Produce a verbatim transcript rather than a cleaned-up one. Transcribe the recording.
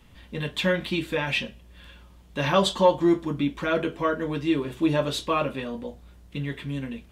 in a turnkey fashion. The House Call Group would be proud to partner with you if we have a spot available in your community.